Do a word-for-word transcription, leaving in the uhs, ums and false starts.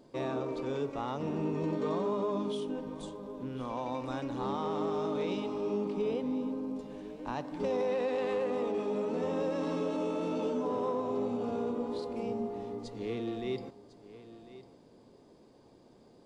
bankersygt, når man har en kind at gælde måneskin til et